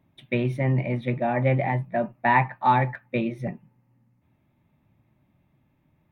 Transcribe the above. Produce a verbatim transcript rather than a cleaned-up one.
basin is regarded as the back arc basin.